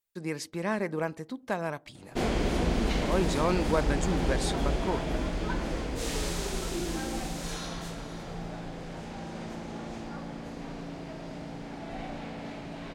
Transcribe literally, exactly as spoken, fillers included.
di respirare durante tutta la rapina. Poi John guarda giù verso il balcone.